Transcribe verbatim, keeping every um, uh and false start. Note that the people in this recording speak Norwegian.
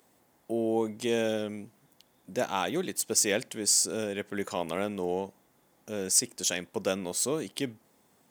Og eh, det er jo litt spesielt hvis eh, republikanerne nå eh, sikter seg inn på den også, ikke